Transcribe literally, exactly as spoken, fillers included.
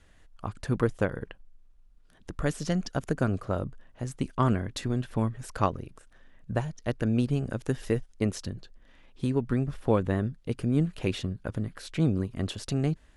October third. The president of the Gun Club has the honor to inform his colleagues that at the meeting of the fifth instant, he will bring before them a communication of an extremely interesting nature.